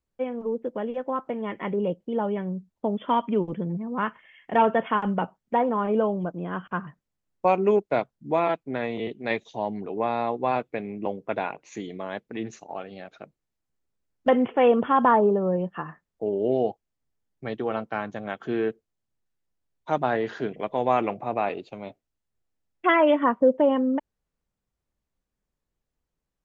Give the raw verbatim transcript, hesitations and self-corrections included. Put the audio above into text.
ก็ยังรู้สึกว่าเรียกว่าเป็นงานอดิเรกที่เรายังคงชอบอยู่ถึงแม้ว่า เราจะทำแบบได้น้อยลงแบบเนี้ยค่ะ วาดรูปแบบวาดในในคอมหรือว่าวาดเป็นลงกระดาษสีไม้ปริ้นสออะไรเงี้ยครับเป็นเฟรมผ้าใบเลยค่ะ โอ้ไม่ดูอลังการจังอะคือผ้าใบขึงแล้วก็วาดลงผ้าใบใช่ไหมใช่ค่ะคือเฟรม